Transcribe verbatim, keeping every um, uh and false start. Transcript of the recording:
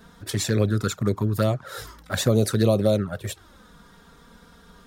Přišel, hodil tašku do kouta a šel něco dělat ven, ať už